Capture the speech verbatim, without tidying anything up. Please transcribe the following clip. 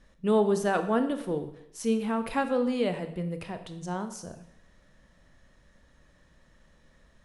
Nor was that wonderful, seeing how cavalier had been the captain's answer.